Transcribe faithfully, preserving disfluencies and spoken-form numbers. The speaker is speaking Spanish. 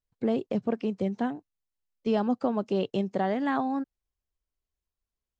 play es porque intentan, digamos, como que entrar en la onda